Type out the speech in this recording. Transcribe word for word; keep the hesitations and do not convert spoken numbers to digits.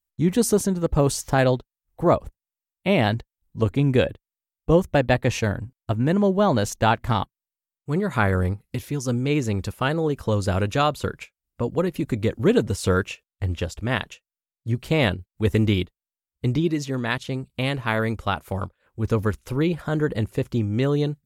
You just listened to the posts titled Growth and Looking Good, both by Becca Schern of minimal wellness dot com. When you're hiring, it feels amazing to finally close out a job search. But what if you could get rid of the search and just match? You can with Indeed. Indeed is your matching and hiring platform with over three hundred fifty million